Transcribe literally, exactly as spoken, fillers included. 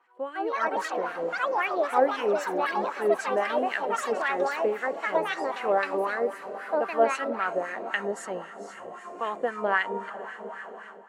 Flying orchestrators, Paradiso includes many of the sisters' favorite hymns to our Lord, the Blessed Mother, and the saints, both in Latin